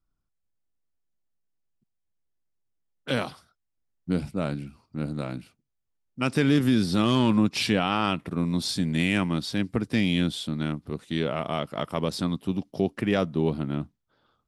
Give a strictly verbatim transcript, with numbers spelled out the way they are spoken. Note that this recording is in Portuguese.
É, verdade, verdade. Na televisão, no teatro, no cinema, sempre tem isso, né? Porque a- a- acaba sendo tudo co-criador, né?